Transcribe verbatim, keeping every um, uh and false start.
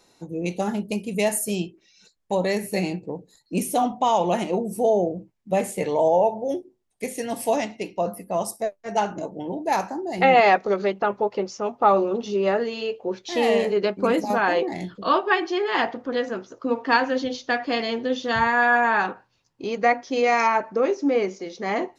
viu? Então a gente tem que ver assim, por exemplo, em São Paulo, o voo vai ser logo, porque se não for, a gente tem- pode ficar hospedado em algum lugar também, né? É, aproveitar um pouquinho de São Paulo, um dia ali, curtindo, e É, depois vai. exatamente. Ou vai direto, por exemplo, no caso a gente está querendo já ir daqui a dois meses, né?